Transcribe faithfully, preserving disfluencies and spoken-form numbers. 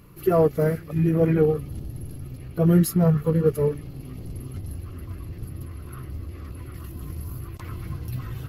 क्या होता है लीवर लेवल, कमेंट्स में हमको भी बताओ।